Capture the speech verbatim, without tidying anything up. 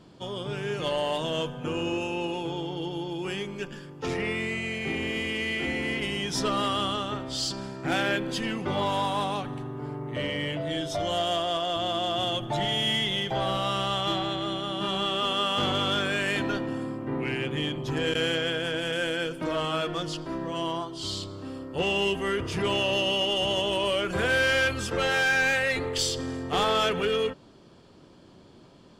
Of knowing Jesus and to walk in his love divine. When in death I must cross over Jordan's banks, I will